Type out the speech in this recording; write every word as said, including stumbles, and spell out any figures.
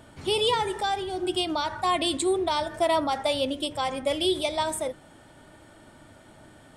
ಹಿರಿಯ ಅಧಿಕಾರಿಯೊಂದಿಗೆ ಮಾತನಾಡಿ ಜೂನ್ ನಾಲ್ಕರ ಮತ ಎಣಿಕೆ ಕಾರ್ಯದಲ್ಲಿ ಎಲ್ಲ ಸರ್